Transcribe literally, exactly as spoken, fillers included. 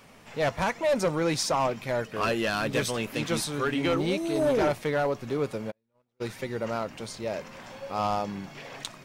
Yeah, Pac-Man's a really solid character. Uh, yeah, I he definitely just, think he he's just pretty good. Unique, and you gotta figure out what to do with him. No one's really figured him out just yet. Um,